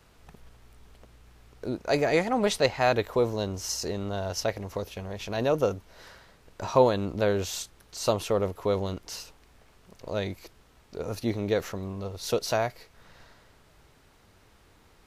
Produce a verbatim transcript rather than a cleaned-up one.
I, I kind of wish they had equivalents in the second and fourth generation. I know the Hoenn, there's some sort of equivalent, like, you can get from the Soot Sack.